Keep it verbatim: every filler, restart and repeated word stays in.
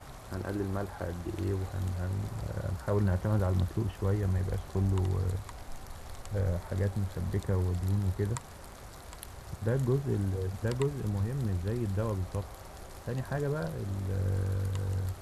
هنقلل ملح قد ايه، وهنحاول نعتمد على المسلوق شويه، ما يبقاش كله حاجات مسبكه ودهون وكده. ده الجزء ده جزء مهم ازاي الدواء بالظبط. تاني حاجه بقى